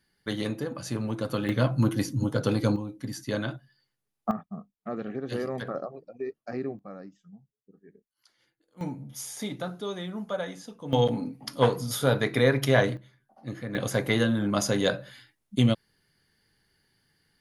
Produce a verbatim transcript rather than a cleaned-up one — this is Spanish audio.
creyente, ha sido muy católica, muy, muy católica, muy cristiana. Ajá. Ah, te refieres a ir a un, para, a ir a un paraíso, ¿no? ¿Te refieres? Sí, tanto de ir a un paraíso como, o, o sea, de creer que hay, en general, o sea, que hay en el más allá. Y me